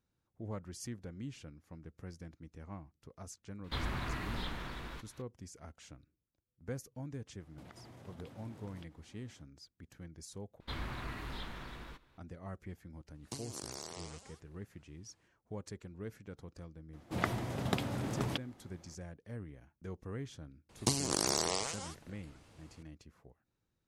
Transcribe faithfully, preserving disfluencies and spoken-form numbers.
who had received a mission from the President Mitterrand to ask General Giscard to stop this action, based on the achievements of the ongoing negotiations between the so-called and the R P F-Inkotanyi forces to relocate the refugees who had taken refuge at Hotel de Mille and take them to the desired area. The operation took place on the seventh of May nineteen ninety-four.